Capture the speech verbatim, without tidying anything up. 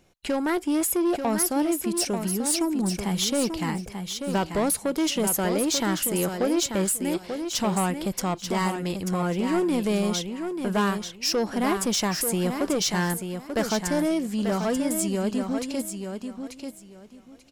که اومد یه سری آثار ویتروویوس رو منتشر کرد و باز خودش رساله شخصی خودش به اسم چهار کتاب در معماری رو نوشت و شهرت شخصی خودش هم به خاطر ویلاهای زیادی بود که